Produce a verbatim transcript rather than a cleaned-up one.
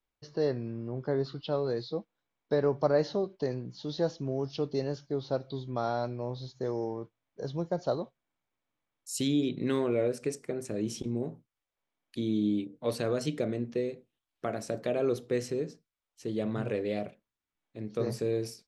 Este, nunca había escuchado de eso, pero para eso te ensucias mucho, tienes que usar tus manos, este, o es muy cansado. Sí, no, la verdad es que es cansadísimo y, o sea, básicamente para sacar a los peces se llama Ujú. redear. Sí. Entonces,